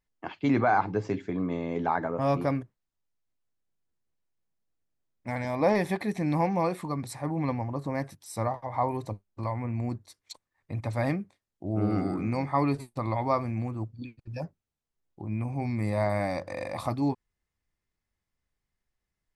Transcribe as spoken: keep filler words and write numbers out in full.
احكي لي بقى احداث الفيلم اللي عجبك اه فيه. كمل. يعني والله فكرة ان هم وقفوا جنب صاحبهم لما مراته ماتت الصراحة، وحاولوا يطلعوه من المود. انت فاهم؟ امم. وانهم حاولوا يطلعوه بقى من المود وكل ده، وانهم يا- خدوه